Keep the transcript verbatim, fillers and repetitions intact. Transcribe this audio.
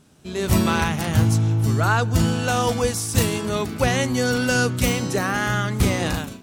Lift my hands, for I will always sing of when your love came down, yeah.